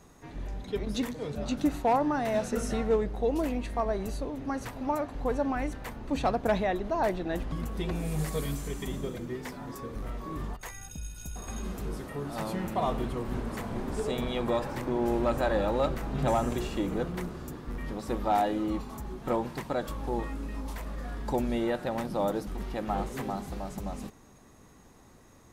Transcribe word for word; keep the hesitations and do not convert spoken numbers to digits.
De, de que forma é acessível e como a gente fala isso, mas com uma coisa mais puxada pra realidade, né? E tem um restaurante preferido além desse que você... Você, curte, você ah. tinha me falado de algum? Sim, eu gosto do Lazarella, que é lá no Bexiga, que você vai pronto pra, tipo, comer até umas horas, porque é massa, massa, massa, massa.